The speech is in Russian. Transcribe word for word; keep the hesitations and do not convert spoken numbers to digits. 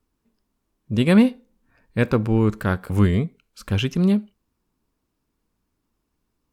Dígame. Это будет как вы. Скажите мне.